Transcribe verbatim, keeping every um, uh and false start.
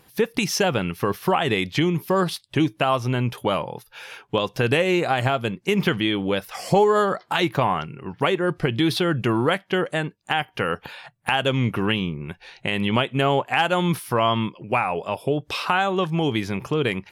fifty-seven for Friday, June first, two thousand twelve. Well, today I have an interview with horror icon, writer, producer, director, and actor, Adam Green. And you might know Adam from, wow, a whole pile of movies, including